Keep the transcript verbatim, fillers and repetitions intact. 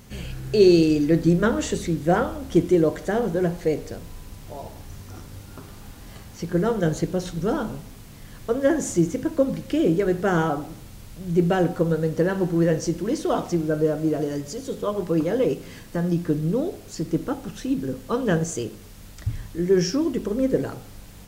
Et le dimanche suivant, qui était l'octave de la fête. Oh. C'est que là, on ne dansait pas souvent. On dansait, c'est pas compliqué. Il n'y avait pas des balles comme maintenant, vous pouvez danser tous les soirs. Si vous avez envie d'aller danser, ce soir, vous pouvez y aller. Tandis que nous, ce n'était pas possible. On dansait le jour du premier de l'an.